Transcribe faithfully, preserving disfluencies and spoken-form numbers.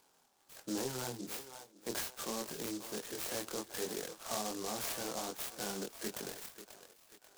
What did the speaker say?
Mayland explored in the Encyclopedia, our martial arts and fitness.